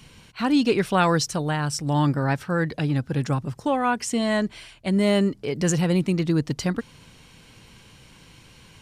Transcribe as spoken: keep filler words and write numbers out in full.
How do you get your flowers to last longer? I've heard, uh, you know, put a drop of Clorox in, and then it, does it have anything to do with the temperature?